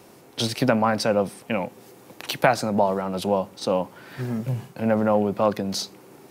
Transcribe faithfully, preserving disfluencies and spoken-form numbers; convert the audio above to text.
just to keep that mindset of, you know, keep passing the ball around as well. So mm-hmm. I never know with Pelicans.